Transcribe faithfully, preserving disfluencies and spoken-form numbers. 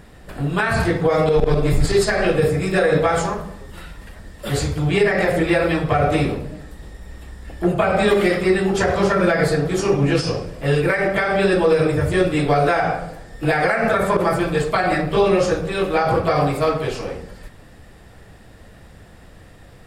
Más que cuando con dieciséis años decidí dar el paso, que si tuviera que afiliarme a un partido, un partido que tiene muchas cosas de las que sentirse orgulloso, el gran cambio de modernización, de igualdad, la gran transformación de España en todos los sentidos la ha protagonizado el P S O E.